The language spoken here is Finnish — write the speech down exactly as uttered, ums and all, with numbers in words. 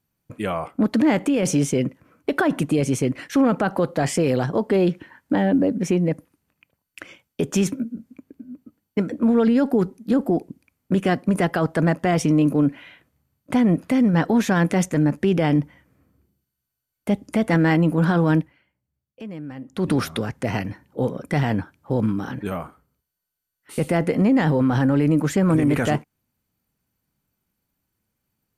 Jaa. Mutta mä tiesin sen. Ja kaikki tiesi sen. Sun on pakko ottaa seela. Okei, mä, mä sinne. Et siis, mulla oli joku, joku mikä, mitä kautta mä pääsin niin kuin, tämän, tämän mä osaan, tästä mä pidän. Tätä mä niin kuin haluan enemmän tutustua tähän, tähän hommaan. Jaa. Ja tämä nenähommahan oli niin kuin semmoinen, niin että... Sun...